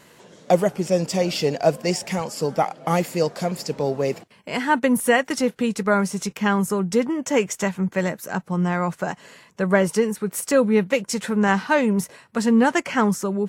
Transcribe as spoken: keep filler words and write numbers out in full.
a representation of this council that I feel comfortable with. It had been said that if Peterborough City Council didn't take Stephen Phillips up on their offer, the residents would still be evicted from their homes, but another council will